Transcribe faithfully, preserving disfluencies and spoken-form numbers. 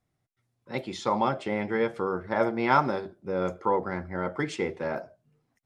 Thank you so much, Andrea, for having me on the, the program here. I appreciate that.